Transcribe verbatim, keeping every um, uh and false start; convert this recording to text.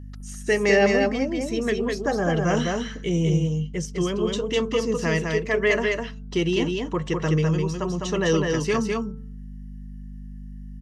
Se me Se da me muy da muy bien y bien sí, y me sí, me gusta, la gusta, la verdad. verdad. Eh, Eh, estuve estuve mucho mucho tiempo sin tiempo sin saber qué saber qué carrera carrera quería, quería, porque porque también me también me gusta gusta mucho la mucho la educación. educación.